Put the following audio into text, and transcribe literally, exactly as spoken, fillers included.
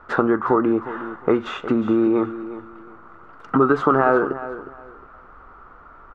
one forty H D D, but this one has